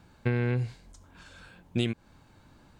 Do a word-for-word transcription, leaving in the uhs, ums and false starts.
嗯，你